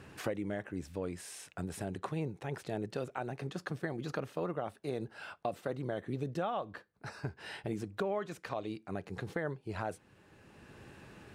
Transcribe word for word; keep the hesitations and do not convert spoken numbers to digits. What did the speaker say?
Freddie Mercury's voice and the sound of Queen. Thanks, Jen, it does. And I can just confirm, we just got a photograph in of Freddie Mercury, the dog. And he's a gorgeous collie, and I can confirm he has